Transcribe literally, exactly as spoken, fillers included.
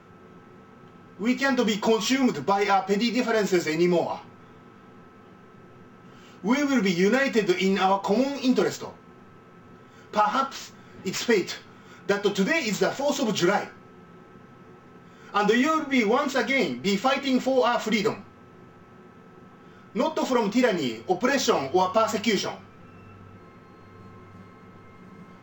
We can't be consumed by our petty differences anymore. We will be united in our common interest. Perhaps it's fate that today is the fourth of July. And you will be once again be fighting for our freedom. Not from tyranny, oppression, or persecution.